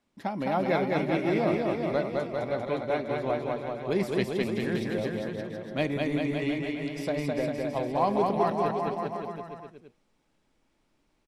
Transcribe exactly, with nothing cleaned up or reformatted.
I mean, I got a good deal. But, but, but that goes back to like, like at least fifteen years ago. Made it easy, saying that along with the market,